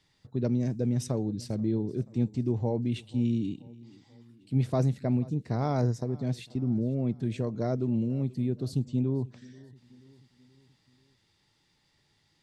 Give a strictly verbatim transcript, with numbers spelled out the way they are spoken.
cuidar da minha, da minha saúde, sabe? Eu, eu tenho tido hobbies que, que me fazem ficar muito em casa, sabe? Eu tenho assistido muito, jogado muito, e eu tô sentindo